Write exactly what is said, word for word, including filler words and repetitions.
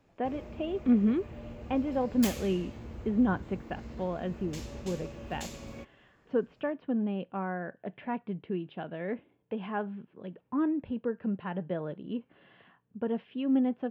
that it takes, mm-hmm. and it ultimately is not successful as you would expect. So it starts when they are attracted to each other. They have like on paper compatibility, but a few minutes of